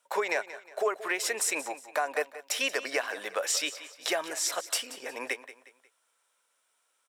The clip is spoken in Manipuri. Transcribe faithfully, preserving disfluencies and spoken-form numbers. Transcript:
ꯑꯩꯈꯣꯏꯅ ꯀꯣꯔꯄꯣꯔꯦꯁꯟꯁꯤꯡꯕꯨ ꯀꯥꯡꯒꯠ ꯊꯤꯗꯕ ꯌꯥꯍꯜꯂꯤꯕ ꯑꯁꯤ ꯌꯥꯝꯅ ꯁꯥꯊꯤꯅ ꯌꯥꯅꯤꯡꯗꯦ꯫